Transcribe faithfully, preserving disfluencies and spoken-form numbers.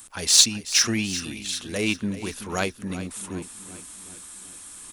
I see trees laden with ripening fruit.